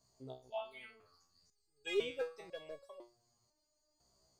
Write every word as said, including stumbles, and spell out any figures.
വാങ്ങേണ്ടത്. ദൈവത്തിന്റെ മുഖം